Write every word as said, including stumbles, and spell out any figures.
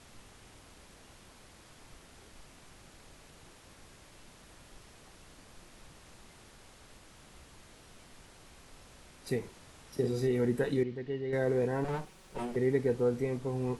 Sí, sí, eso sí, ahorita, y ahorita que llega el verano, es increíble que todo el tiempo es un,